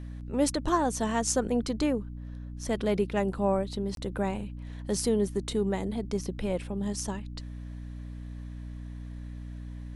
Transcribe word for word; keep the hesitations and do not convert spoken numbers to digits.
"Mister Palliser has something to do," said Lady Glencora to Mister Grey, as soon as the two men had disappeared from her sight.